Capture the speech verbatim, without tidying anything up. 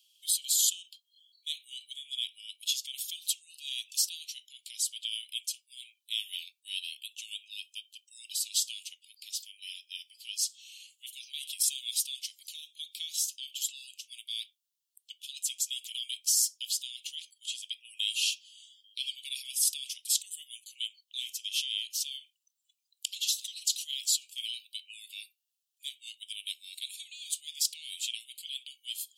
sort of sub network within the network, which is going to filter all the, the Star Trek podcasts we do into one area, really, and join like the, the broader sort of Star Trek podcast family out there, because we've got Make It So, our Star Trek Picard podcast. I've just launched one about the politics and economics of Star Trek, which is a bit more niche, and then we're going to have a Star Trek Discovery one coming later this year. So I just thought let's create something a little bit more of a network within a network, and who knows where this goes. You know, we could end up with